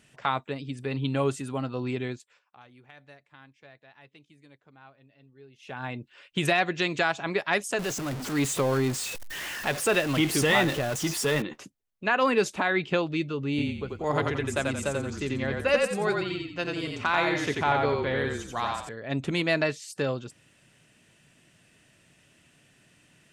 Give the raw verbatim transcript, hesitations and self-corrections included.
confident he's been. He knows he's one of the leaders. Uh, you have that contract. I, I think he's going to come out and, and really shine. He's averaging, Josh, I'm, I've said this in like three stories. I've said it in like Keep two saying podcasts. It. Keep saying it. Not only does Tyreek Hill lead the league with four hundred seventy-seven receiving yards, that's more the, than the entire Chicago Bears roster. And to me, man, that's still just